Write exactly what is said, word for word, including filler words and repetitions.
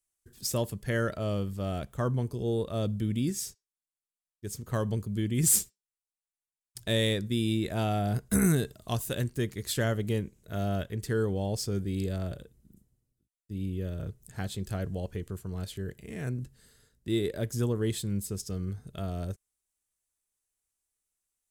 yourself a pair of uh, carbuncle uh, booties. Get some carbuncle booties. A the uh, authentic, extravagant uh, interior wall. So the uh, the uh, Hatching Tide wallpaper from last year, and the exhilaration system. Uh,